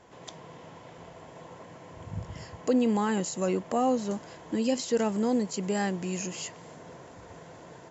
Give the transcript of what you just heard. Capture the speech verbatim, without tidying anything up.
понимаю свою паузу но я все равно на тебя обижусь